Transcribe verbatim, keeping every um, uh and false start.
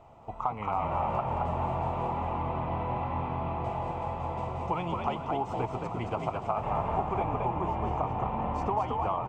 影がこれに対抗すべく作り出された国連極秘機関ストライダー